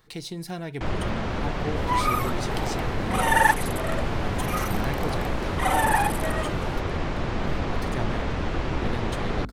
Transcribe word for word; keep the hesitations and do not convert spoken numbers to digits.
이렇게 신선하게 보존을 하고 부식을 시키지 않으면 할 거죠. 어떻게 하면 왜냐면 저희가